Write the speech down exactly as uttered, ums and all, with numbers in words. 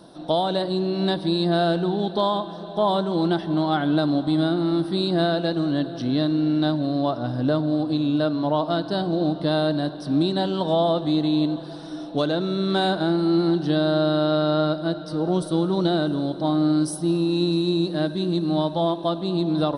قال إن فيها لوطا قالوا نحن أعلم بمن فيها لننجينه وأهله إلا امرأته كانت من الغابرين ولما أن جاءت رسلنا لوطا سيء بهم وضاق بهم ذرعا